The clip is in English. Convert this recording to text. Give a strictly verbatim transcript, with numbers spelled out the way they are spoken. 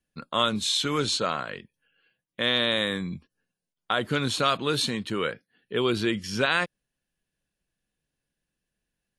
on suicide, and I couldn't stop listening to it. It was exact